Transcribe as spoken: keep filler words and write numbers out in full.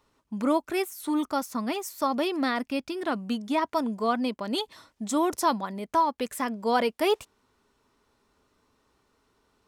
Brokerage शुल्कसँगै सबै marketing र विज्ञापन गर्ने पनि जोड्छ भन्ने त अपेक्षा गरेकै थिइनँ।